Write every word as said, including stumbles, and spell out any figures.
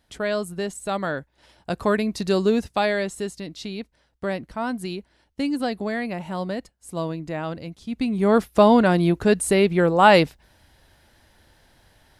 trails this summer. According to Duluth Fire Assistant Chief Brent Conzi, things like wearing a helmet, slowing down, and keeping your phone on you could save your life.